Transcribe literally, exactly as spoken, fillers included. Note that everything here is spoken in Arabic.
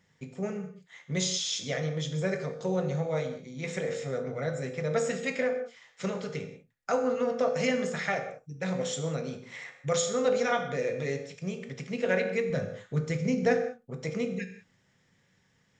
يكون مش يعني مش بذلك القوة ان هو يفرق في مباريات زي كده. بس الفكرة في نقطتين. اول نقطة هي المساحات اللي اداها برشلونة دي. برشلونة بيلعب بتكنيك بتكنيك غريب جدا، والتكنيك ده والتكنيك ده